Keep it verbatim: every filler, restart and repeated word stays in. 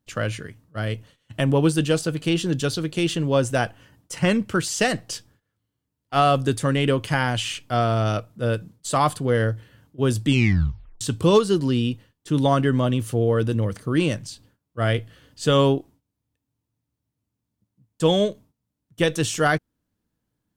treasury, right? And what was the justification? The justification was that ten percent of the Tornado Cash uh, the software was being supposedly to launder money for the North Koreans, right? So don't get distracted.